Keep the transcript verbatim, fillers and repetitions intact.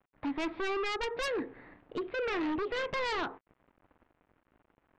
駄菓子屋のおばちゃん、いつもありがとう。